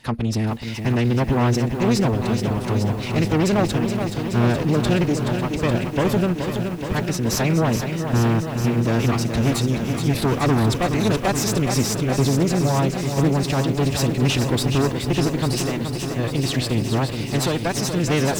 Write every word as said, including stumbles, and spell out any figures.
companies out, and they monopolise it. There is no alternative after all. And if there is an alternative, uh, the alternative is much better. Both of them practice in the same way. Uh, and, uh, you know, I said cahoots, and you, you thought otherwise. But, you know, that system exists. You know, there's a reason why everyone's charging thirty percent commission across the board, because it becomes a standard, uh, industry standard, right? And so if that system is there, that's